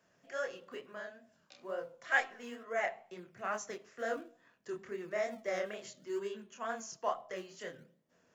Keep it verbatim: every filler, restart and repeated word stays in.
Medical equipment were tightly wrapped in plastic film to prevent damage during transportation.